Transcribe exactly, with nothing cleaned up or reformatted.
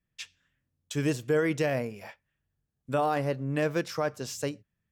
To this very day, though I had never tried to sate